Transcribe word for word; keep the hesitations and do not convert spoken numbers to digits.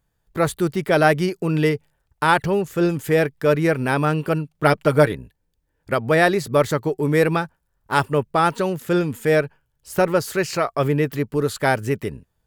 प्रस्तुतिका लागि उनले आठौँ फिल्मफेयर करियर नामाङ्कन प्राप्त गरिन् र बयालिस वर्षको उमेरमा आफ्नो पाँचौँ फिल्मफेयर सर्वश्रेष्ठ अभिनेत्री पुरस्कार जितिन्।